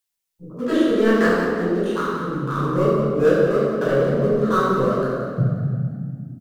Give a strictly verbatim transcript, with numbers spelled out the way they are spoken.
Gute Studienplätze finde ich auch in Hamburg, Würzburg, Bremen und Hamburg.